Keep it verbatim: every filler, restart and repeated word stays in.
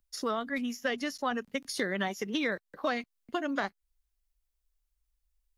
longer. He said, I just want a picture. And I said, here, quick, put him back.